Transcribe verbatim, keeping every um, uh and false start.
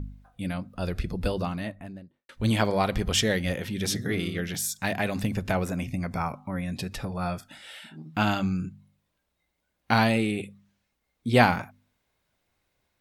you know, other people build on it. And then when you have a lot of people sharing it, if you disagree, you're just, I, I don't think that that was anything about Oriented to Love. Um, I, yeah,